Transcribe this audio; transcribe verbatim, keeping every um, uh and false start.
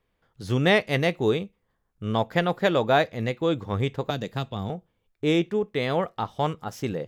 যোনে এনেকৈ নখে নখে লগাই এনেকৈ ঘঁহি থকা দেখা পাওঁ এইটো তেওঁৰ আসন আছিলে